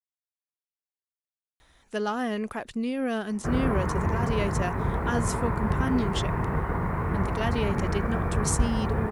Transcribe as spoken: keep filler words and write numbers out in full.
The lion crept nearer and nearer to the gladiator, as for companionship, and the gladiator did not recede or